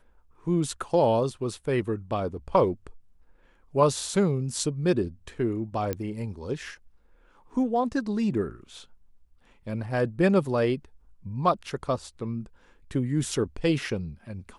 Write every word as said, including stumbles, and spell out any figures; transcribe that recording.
whose cause was favored by the Pope, was soon submitted to by the English, who wanted leaders, and had been of late much accustomed to usurpation and